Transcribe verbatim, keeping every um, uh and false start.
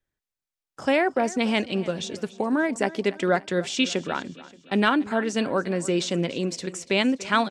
Claire Bresnahan English is the former executive director of She Should Run, a nonpartisan organization that aims to expand the talent